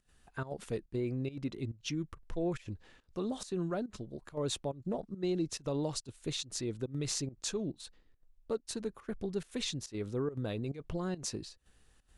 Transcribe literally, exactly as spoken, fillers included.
outfit being needed in due proportion, the loss in rental will correspond not merely to the lost efficiency of the missing tools, but to the crippled efficiency of the remaining appliances.